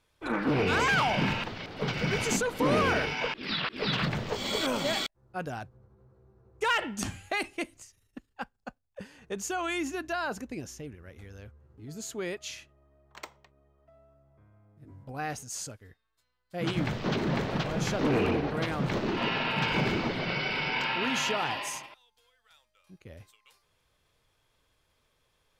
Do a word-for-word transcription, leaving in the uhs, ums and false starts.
Ow! It's just so far! Yeah, I died. God dang it! It's so easy to die. It's a good thing I saved it right here, though. Use the switch. And blast this sucker. Hey, you. Oh, shut the ground. Three shots. Okay.